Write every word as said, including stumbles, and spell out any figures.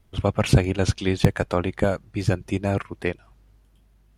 Els va perseguir l'Església catòlica bizantina rutena.